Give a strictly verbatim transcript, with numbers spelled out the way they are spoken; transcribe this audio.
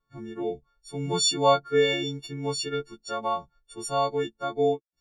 혐의로 송모 씨와 그의 애인 김모 씨를 붙잡아 조사하고 있다고